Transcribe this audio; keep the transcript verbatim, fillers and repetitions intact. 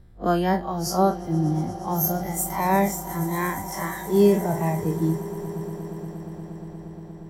باید آزاد بمونه، آزاد از ترس، طمع، تحقیر و بردگی.